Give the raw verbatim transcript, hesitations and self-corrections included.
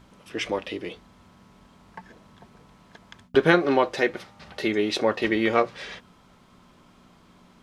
for your smart T V. Depending on what type of T V, smart T V you have,